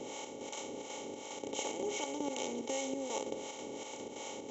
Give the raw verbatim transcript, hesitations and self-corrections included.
почему же она мне не дает